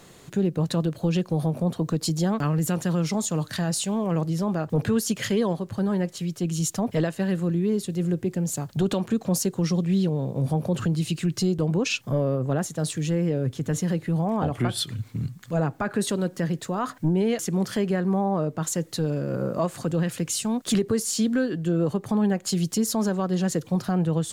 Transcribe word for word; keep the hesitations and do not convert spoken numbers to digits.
peu les porteurs de projets qu'on rencontre au quotidien, en les interrogeant sur leur création, en leur disant bah, on peut aussi créer en reprenant une activité existante et la faire évoluer et se développer comme ça. D'autant plus qu'on sait qu'aujourd'hui on, on rencontre une difficulté d'embauche. Euh, voilà, c'est un sujet euh, qui est assez récurrent. En Alors, plus, pas, oui. Voilà, pas que sur notre territoire, mais c'est montré également euh, par cette euh, offre de réflexion qu'il est possible de reprendre une activité sans avoir déjà cette contrainte de ressources